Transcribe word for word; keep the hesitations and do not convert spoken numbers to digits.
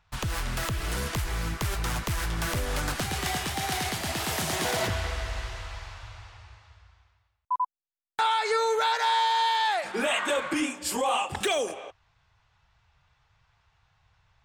Are you ready? Let the beat drop. Go.